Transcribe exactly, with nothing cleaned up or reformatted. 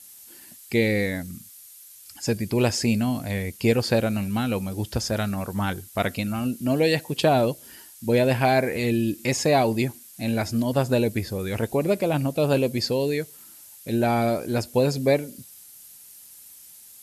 que se titula así, ¿no? Eh, Quiero ser anormal o Me gusta ser anormal. Para quien no, no lo haya escuchado, voy a dejar el, ese audio en las notas del episodio. Recuerda que las notas del episodio la, las puedes ver